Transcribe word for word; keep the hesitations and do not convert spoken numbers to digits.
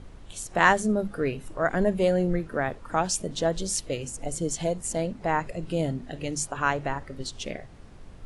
A spasm of grief or unavailing regret crossed the judge's face as his head sank back again against the high back of his chair.